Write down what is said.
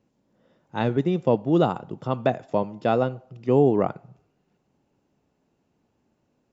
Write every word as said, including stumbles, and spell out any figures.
I am waiting for Bula to come back from Jalan Joran